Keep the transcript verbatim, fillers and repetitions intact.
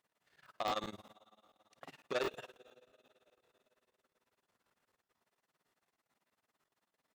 Um, but